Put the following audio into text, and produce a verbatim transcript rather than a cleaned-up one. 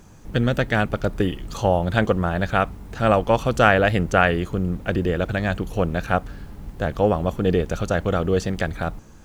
เป็นมาตรการปกติของทางกฎหมายนะครับทางเราก็เข้าใจและเห็นใจคุณอดิเดชและพนักงานทุกคนนะครับแต่ก็หวังว่าคุณอดิเดชจะเข้าใจพวกเราด้วยเช่นกันครับ